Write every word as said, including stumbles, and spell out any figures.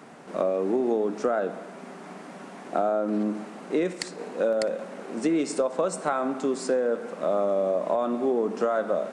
uh, Google Drive. Um, if uh, this is the first time to save uh, on Google Drive,